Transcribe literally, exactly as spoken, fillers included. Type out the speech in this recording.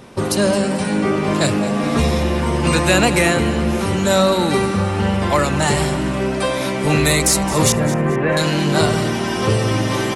But then again, no, or a man who makes potions in a